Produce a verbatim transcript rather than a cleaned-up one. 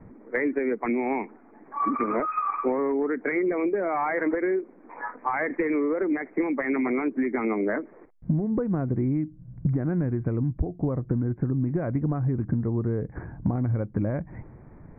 ரயில் சேவை பண்ணுவோம். ஒரு ஒரு ட்ரெயினில் வந்து ஆயிரம் பேர் ஆயிரத்தி ஐநூறு பேர் மேக்சிமம் பயணம் பண்ணலாம்னு சொல்லியிருக்காங்க அவங்க. மும்பை மாதிரி ஜன நெரிசலும் போக்குவரத்து நெரிசலும் மிக அதிகமாக இருக்கின்ற ஒரு மாநகரத்தில்